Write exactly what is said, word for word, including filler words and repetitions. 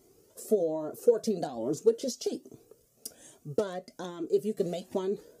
for fourteen dollars, which is cheap. But um, if you can make one